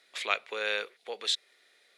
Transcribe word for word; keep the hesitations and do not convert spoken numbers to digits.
Like, where, what was